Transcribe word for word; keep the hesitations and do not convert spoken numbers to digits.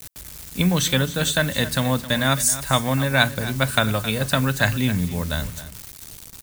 این مشکلات داشتن اعتماد به نفس، توان رهبری و خلاقیتم را تحلیل می‌بردند.